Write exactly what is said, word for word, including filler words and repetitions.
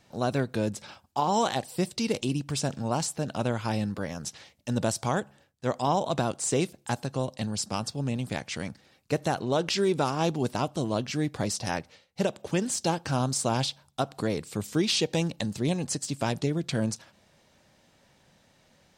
leather goods, all at fifty to eighty percent less than other high-end brands. And the best part? They're all about safe, ethical, and responsible manufacturing. Get that luxury vibe without the luxury price tag. Hit up quince.com slash upgrade for free shipping and three sixty-five day returns.